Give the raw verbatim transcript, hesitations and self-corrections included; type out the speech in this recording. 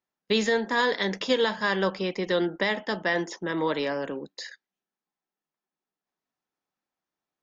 Wiesenthal and Kirlach are located on Bertha Benz Memorial Route.